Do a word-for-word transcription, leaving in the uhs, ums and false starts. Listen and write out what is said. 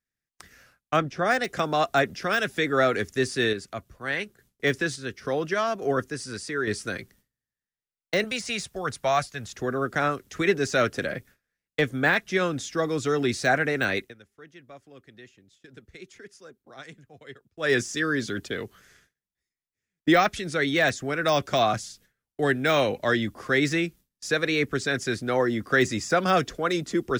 I'm trying to come up. I'm trying to figure out if this is a prank, if this is a troll job, or if this is a serious thing. N B C Sports Boston's Twitter account tweeted this out today. If Mac Jones struggles early Saturday night in the frigid Buffalo conditions, should the Patriots let Brian Hoyer play a series or two? The options are yes, win at all costs, or no, are you crazy? seventy-eight percent says no, are you crazy? Somehow twenty-two percent